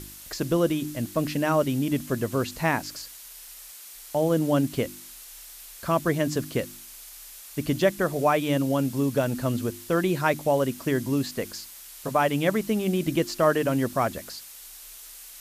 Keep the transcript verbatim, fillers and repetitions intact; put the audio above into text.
flexibility, and functionality needed for diverse tasks. All-in-one kit. Comprehensive kit. The Kajector Hawaii N one glue gun comes with thirty high-quality clear glue sticks, providing everything you need to get started on your projects.